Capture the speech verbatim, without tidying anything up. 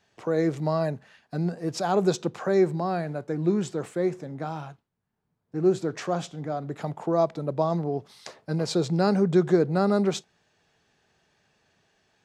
depraved mind. And it's out of this depraved mind that they lose their faith in God. They lose their trust in God and become corrupt and abominable. And it says, none who do good, none understand.